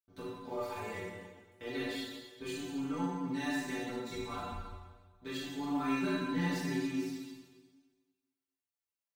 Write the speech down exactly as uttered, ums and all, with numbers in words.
طبقوا حياتي. علاش؟ باش نكونوا ناس اللي عندهم ثقة، باش نكونوا أيضا ناس اللي